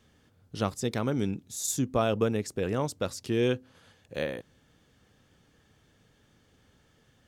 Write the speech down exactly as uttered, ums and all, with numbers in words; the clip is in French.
j'en retiens quand même une super bonne expérience parce que euh,